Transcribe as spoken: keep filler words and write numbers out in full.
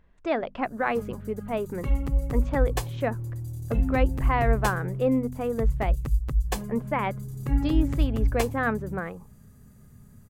Still it kept rising through the pavement, until it shook a great pair of arms in the tailor's face, and said, "Do you see these great arms of mine?